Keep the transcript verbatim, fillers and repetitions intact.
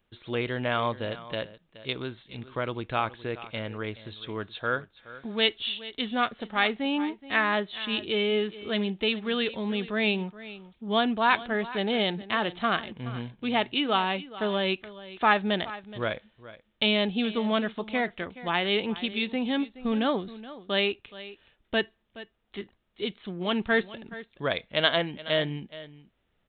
later now that, that it was incredibly toxic and racist towards her. Which is not surprising, as she is, I mean, they really only bring one black person in at a time. Mm-hmm. We had Eli for like five minutes. Right, right. And he was a wonderful character. Why they didn't keep using him, who knows? Like, but it's one person. Right. And, and, and, and